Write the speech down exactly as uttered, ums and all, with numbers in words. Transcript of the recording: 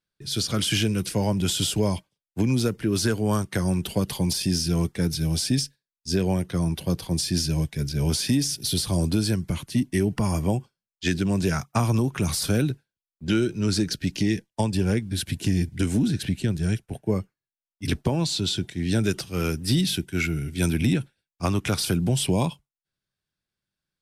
Ce sera le sujet de notre forum de ce soir. Vous nous appelez au zéro un quarante-trois trente-six zéro quatre zéro six, zéro un quarante-trois trente-six zéro quatre zéro six. Ce sera en deuxième partie. Et auparavant, j'ai demandé à Arnaud Klarsfeld de nous expliquer en direct, d'expliquer, de vous expliquer en direct pourquoi il pense ce qui vient d'être dit, ce que je viens de lire. Arnaud Klarsfeld, bonsoir.